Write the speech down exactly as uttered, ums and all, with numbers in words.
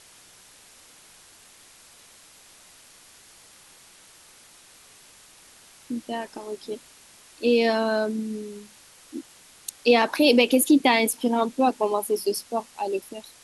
D'accord, ok. Et, euh, et après, ben, qu'est-ce qui t'a inspiré un peu à commencer ce sport, à le faire?